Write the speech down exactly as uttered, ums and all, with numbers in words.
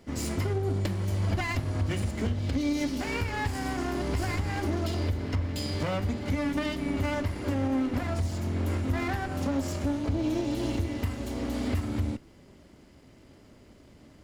This could be a better from beginning and the rest that was for me.